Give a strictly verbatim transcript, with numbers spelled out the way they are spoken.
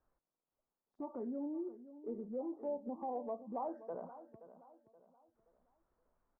Sokke jûnen is it jongfolk nochal wat bluisterich.